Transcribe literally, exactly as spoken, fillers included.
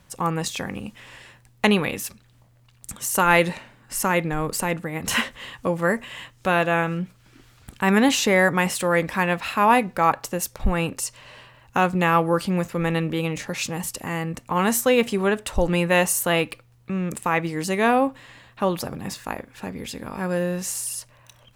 on this journey. Anyways, side side note, side rant over, but um, I'm going to share my story and kind of how I got to this point of now working with women and being a nutritionist. And honestly, if you would have told me this like mm, five years ago, how old was I when I was five, five years ago? I was